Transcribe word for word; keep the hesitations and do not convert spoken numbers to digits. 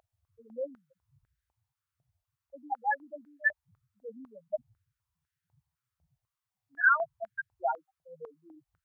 Why did they do that? Because he was there. Now, that's right.